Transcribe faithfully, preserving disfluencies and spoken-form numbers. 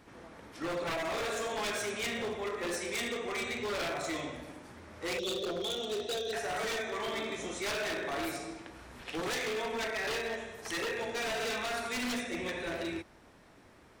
Los trabajadores somos el cimiento, el cimiento político de la nación. En nuestras manos está el desarrollo económico y social del país. Por ello no flaquearemos, seremos cada día más firmes en nuestra actividad.